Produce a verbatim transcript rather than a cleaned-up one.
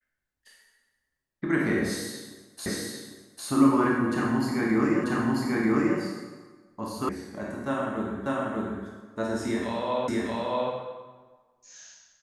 ¿Qué prefieres? ¿Solo poder escuchar música que odias? ¿O solo... Esta está, está, está sencilla. Oh, oh.